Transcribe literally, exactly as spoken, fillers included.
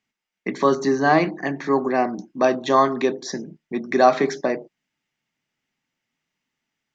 It was designed and programmed by John Gibson, with graphics by